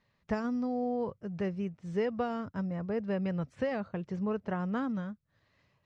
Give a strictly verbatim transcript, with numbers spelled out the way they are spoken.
איתנו דוד זבה, המעבד והמנצח על תזמורת רעננה,